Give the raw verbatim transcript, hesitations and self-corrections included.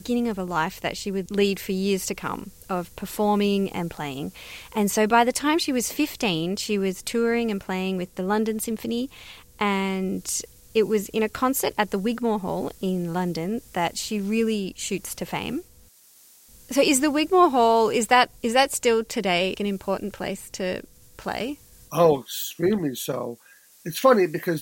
beginning of a life that she would lead for years to come of performing and playing. And so by the time she was fifteen, she was touring and playing with the London Symphony, and it was in a concert at the Wigmore Hall in London that she really shoots to fame. So is the Wigmore Hall, is that is that still today an important place to play? Oh, extremely so. It's funny because